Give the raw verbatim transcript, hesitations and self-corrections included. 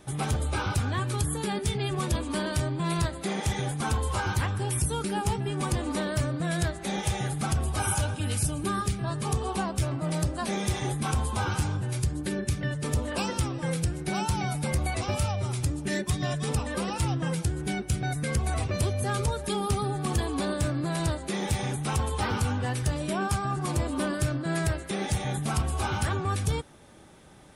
Nakosela nini mwana mama? Nakosuka wapi mwana mama? Soki lisuma bakoko bakambolanga. Utamutu mwana mama, alingaka yo mwana mama.